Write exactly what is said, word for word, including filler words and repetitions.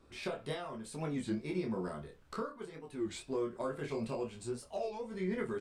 shut down if someone used an idiom around it. Kirk was able to explode artificial intelligences all over the universe.